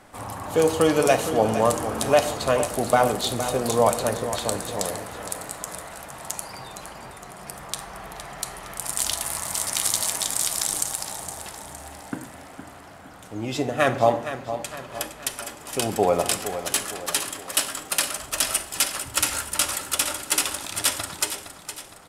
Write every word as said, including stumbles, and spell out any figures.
Fill through the left one, one. The left tank will balance and fill the right tank at the same time. And using the hand pump, hand pump, hand pump, fill the boiler. The boiler, the boiler.